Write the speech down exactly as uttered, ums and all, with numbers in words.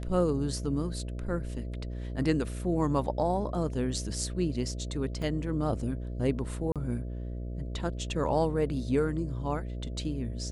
pose the most perfect, and in the form of all others the sweetest to a tender mother, lay before her, and touched her already yearning heart to tears.